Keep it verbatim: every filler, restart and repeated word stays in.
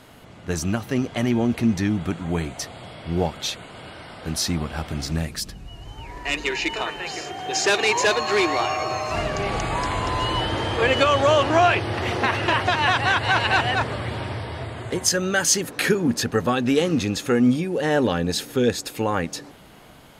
There's nothing anyone can do but wait, watch, and see what happens next. And here she comes, the seven eighty-seven Dreamliner. Way to go, Rolls-Royce! It's a massive coup to provide the engines for a new airliner's first flight.